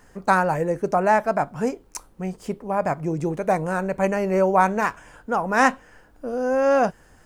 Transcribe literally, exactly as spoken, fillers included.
น้ำตาไหลเลยคือตอนแรกก็แบบเฮ้ยไม่คิดว่าแบบอยู่ๆจะแต่งงานในภายในเร็ววันน่ะนึกออกไหมเออ